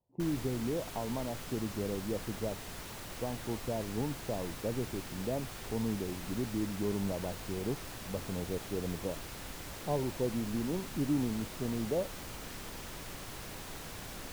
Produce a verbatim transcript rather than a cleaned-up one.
iki yüz elli Alman askeri görev yapacak. Frankfurter Rundschau gazetesinden konuyla ilgili bir yorumla başlıyoruz basın özetlerimize. Avrupa Birliği'nin İrini misyonuyla